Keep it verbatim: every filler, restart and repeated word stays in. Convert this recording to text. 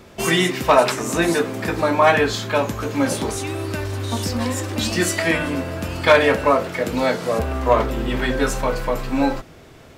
Frii față, zâmbet cât mai mare și capul cât mai sus. Mulțumesc! Știți că care e aproape, care nu e aproape, îi vă iubesc foarte, foarte mult.